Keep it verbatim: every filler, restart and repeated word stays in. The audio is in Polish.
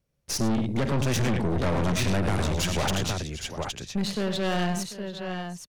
Jaką część rynku udało nam się najbardziej przywłaszczyć? Myślę, że, myślę, że